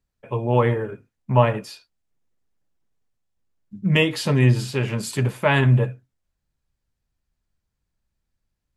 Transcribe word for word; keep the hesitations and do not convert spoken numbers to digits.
a lawyer might make some of these decisions to defend